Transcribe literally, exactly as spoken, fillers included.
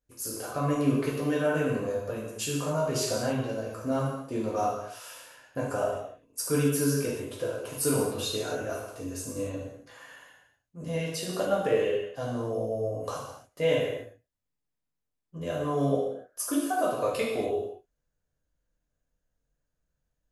高めに受け止められるのがやっぱり中華鍋しかないんじゃないかなっていうのが、なんか作り続けてきた結論としてやはりあってですね。で、中華鍋、あの、買って、で、あの、作り方とか結構、